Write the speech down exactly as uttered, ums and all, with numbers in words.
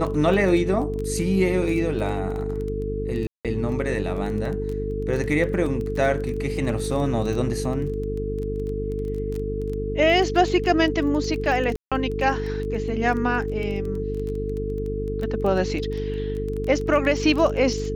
No, no la he oído, sí he oído la el, el nombre de la banda, pero te quería preguntar que, qué género son o de dónde son. Es básicamente música electrónica que se llama, eh, ¿qué te puedo decir? Es progresivo, es